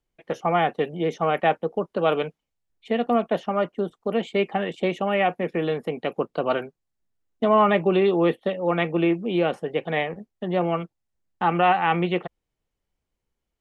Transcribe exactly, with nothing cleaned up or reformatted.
একটা সময় আছে যে সময়টা আপনি করতে পারবেন। সেরকম একটা সময় চুজ করে সেইখানে সেই সময়ে আপনি ফ্রিল্যান্সিংটা করতে পারেন। যেমন অনেকগুলি ওয়েবসাইট অনেকগুলি ইয়ে আছে যেখানে যেমন আমরা আমি যেখানে